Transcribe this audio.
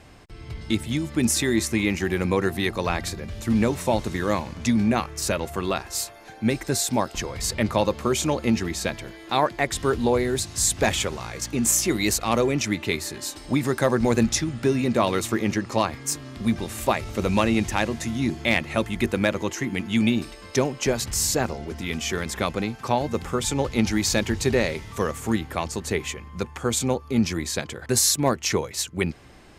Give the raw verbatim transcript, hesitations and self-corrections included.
If you've been seriously injured in a motor vehicle accident through no fault of your own, do not settle for less. Make the smart choice and call the Personal Injury Center. Our expert lawyers specialize in serious auto injury cases. We've recovered more than two billion dollars for injured clients. We will fight for the money entitled to you and help you get the medical treatment you need. Don't just settle with the insurance company. Call the Personal Injury Center today for a free consultation. The Personal Injury Center, the smart choice when